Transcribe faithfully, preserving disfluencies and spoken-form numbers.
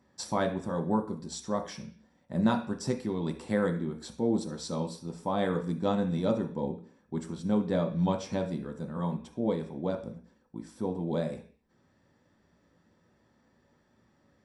satisfied with our work of destruction, and not particularly caring to expose ourselves to the fire of the gun in the other boat, which was no doubt much heavier than our own toy of a weapon, we filled away.